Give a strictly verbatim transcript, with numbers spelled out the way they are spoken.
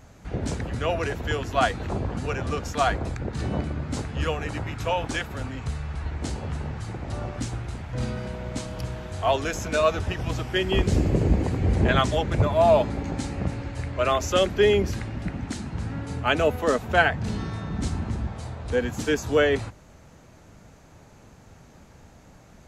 You know what it feels like, what it looks like. You don't need to be told differently. I'll listen to other people's opinions, and I'm open to all. But on some things, I know for a fact that it's this way